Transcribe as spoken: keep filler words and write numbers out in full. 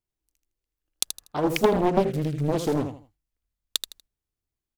Au fuan wole diri duma sono.